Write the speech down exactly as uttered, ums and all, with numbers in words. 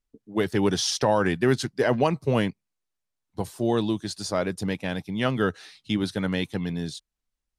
with, it would have started. There was at one point before Lucas decided to make Anakin younger, he was going to make him in his